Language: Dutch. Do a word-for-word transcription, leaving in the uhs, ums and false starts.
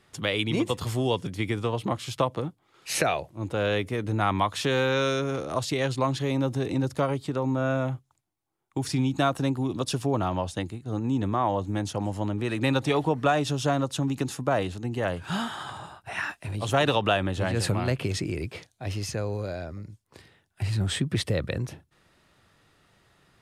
Terwijl één iemand dat gevoel had dit weekend, dat was Max Verstappen. Zo. Want uh, ik, daarna Max, uh, als hij ergens langs reed in dat, in dat karretje, dan uh, hoeft hij niet na te denken hoe, wat zijn voornaam was, denk ik. Dat is niet normaal wat mensen allemaal van hem willen. Ik denk dat hij ook wel blij zou zijn dat zo'n weekend voorbij is. Wat denk jij? Ja, en weet als je, wij er al blij mee zijn. Dat zeg maar. Zo lekker is, Erik. Als je, zo, um, als je zo'n superster bent